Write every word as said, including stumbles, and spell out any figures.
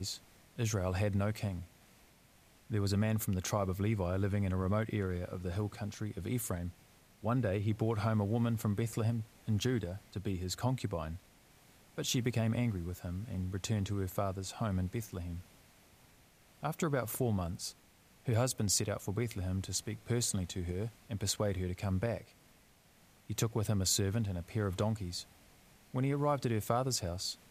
Israel had no king. There was a man from the tribe of Levi living in a remote area of the hill country of Ephraim. One day he brought home a woman from Bethlehem in Judah to be his concubine, but she became angry with him and returned to her father's home in Bethlehem. After about four months, her husband set out for Bethlehem to speak personally to her and persuade her to come back. He took with him a servant and a pair of donkeys. When he arrived at her father's house,